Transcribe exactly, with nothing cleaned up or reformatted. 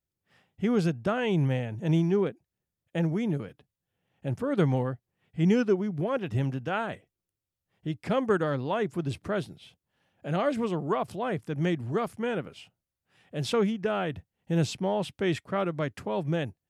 He was a dying man, and he knew it, and we knew it. And furthermore, he knew that we wanted him to die. He cumbered our life with his presence, and ours was a rough life that made rough men of us. And so he died in a small space crowded by twelve men